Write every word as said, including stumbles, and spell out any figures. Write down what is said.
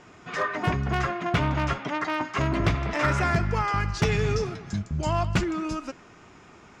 As I watch you walk through the